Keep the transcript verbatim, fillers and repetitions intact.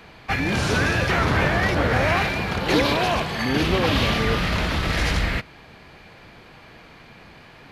無論だね。